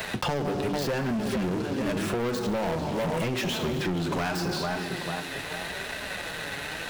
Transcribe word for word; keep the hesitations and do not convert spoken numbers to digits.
Talbot examined the field and forest long, anxiously through his glasses.